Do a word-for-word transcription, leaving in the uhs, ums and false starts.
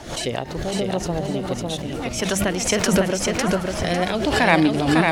A tutaj dobra cena, nie, jak się dostaliście? Tu dobrocie, tu dobrocie. Autokarami.